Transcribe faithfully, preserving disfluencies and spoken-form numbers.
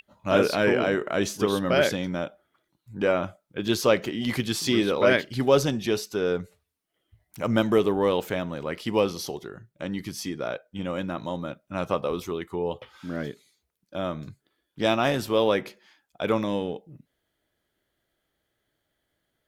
I, cool. I, I I still Respect. remember seeing that. Yeah, it just like you could just see Respect. that like he wasn't just a a member of the royal family, like he was a soldier, and you could see that, you know, in that moment, and I thought that was really cool. Right. Um. Yeah, and I as well, like I don't know.